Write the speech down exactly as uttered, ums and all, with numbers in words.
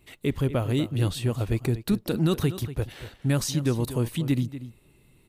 et préparé bien sûr avec toute notre équipe. Merci de votre fidélité.